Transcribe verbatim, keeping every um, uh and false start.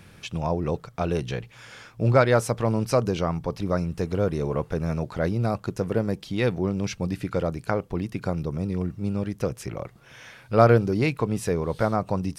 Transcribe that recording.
și nu au loc alegeri. Ungaria s-a pronunțat deja împotriva integrării europene în Ucraina, câtă vreme Kievul nu-și modifică radical politica în domeniul minorităților. La rândul ei, Comisia Europeană a condiționat